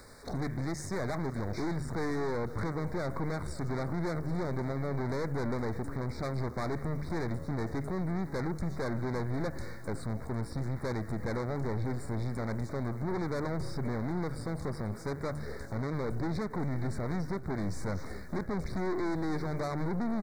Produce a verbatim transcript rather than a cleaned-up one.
trouvé blessé à l'arme blanche. Et il serait présenté à un commerce de la rue Verdi en demandant de l'aide. L'homme a été pris en charge par les pompiers. La victime a été conduite à l'hôpital de la ville. Son pronostic vital était alors engagé. Il s'agit d'un habitant de Bourg-les-Valences, né en mille neuf cent soixante-sept, un homme déjà connu des services de police. Les pompiers et les gendarmes mobilisés